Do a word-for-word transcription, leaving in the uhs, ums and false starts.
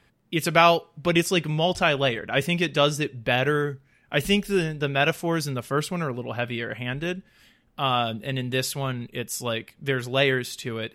it's about, but it's like multi-layered. I think it does it better. I think the, the metaphors in the first one are a little heavier handed. Um, and in this one, it's like there's layers to it.